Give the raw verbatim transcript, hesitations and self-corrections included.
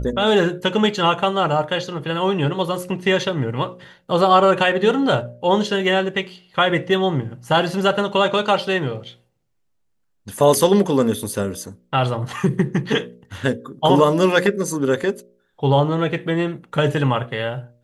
Ben öyle takım için Hakanlarla arkadaşlarımla falan oynuyorum. O zaman sıkıntı yaşamıyorum. O zaman ara ara kaybediyorum da onun dışında genelde pek kaybettiğim olmuyor. Servisimi zaten kolay kolay karşılayamıyorlar. Falsolu mu kullanıyorsun servisi? Her zaman. Ama Kullandığın raket nasıl bir raket? kullandığım raket benim kaliteli marka ya.